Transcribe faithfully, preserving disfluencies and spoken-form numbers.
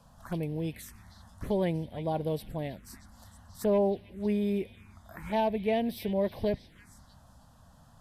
coming weeks, pulling a lot of those plants. So we have again some more clip